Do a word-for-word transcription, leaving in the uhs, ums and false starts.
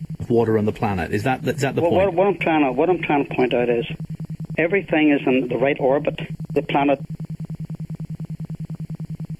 water on the planet. Is that is that the well, point? What, what I'm trying to what I'm trying to point out is everything is in the right orbit. The planet